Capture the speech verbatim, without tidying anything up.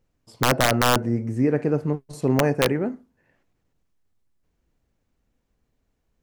سمعت عنها، دي جزيرة كده في نص المايه تقريبا.